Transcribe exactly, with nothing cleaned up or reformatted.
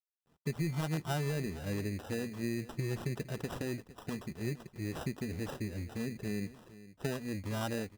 If you haven't already, I would encourage you to listen to episode twenty-eight, the Secret History of Great Britain, start with Bladder,